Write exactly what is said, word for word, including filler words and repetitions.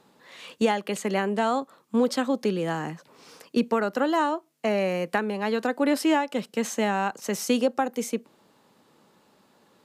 y al que se le han dado muchas utilidades. Y por otro lado, eh, también hay otra curiosidad, que es que se, ha, se sigue participando